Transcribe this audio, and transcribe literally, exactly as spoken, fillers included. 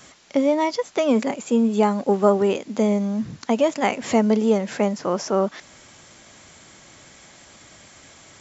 As in I just think it's like since young overweight then I guess like family and friends also